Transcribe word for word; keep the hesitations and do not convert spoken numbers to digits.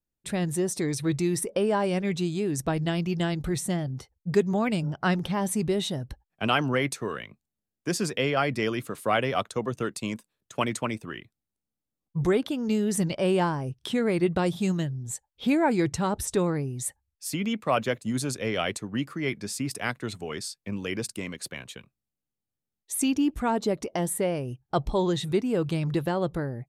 Transistors reduce A I energy use by ninety-nine percent. Good morning, I'm Cassie Bishop. And I'm Ray Turing. This is A I Daily for Friday, October thirteenth, twenty twenty-three. Breaking news in A I, curated by humans. Here are your top stories. C D Projekt uses A I to recreate deceased actor's voice in latest game expansion. C D Projekt S A, a Polish video game developer,